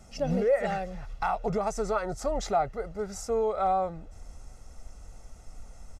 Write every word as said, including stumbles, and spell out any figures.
Ich noch nichts nee. sagen. Ah, und du hast ja so einen Zungenschlag. Bist du... Ähm